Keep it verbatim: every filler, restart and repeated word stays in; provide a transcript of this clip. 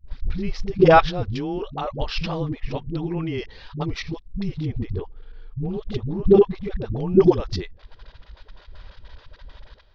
Fridge থেকে আসা জোর আর অস্বাভাবিক শব্দগুলো নিয়ে আমি সত্যিই চিন্তিত। মনে হচ্ছে গুরুতর কিছু একটা গন্ডগোল আছে।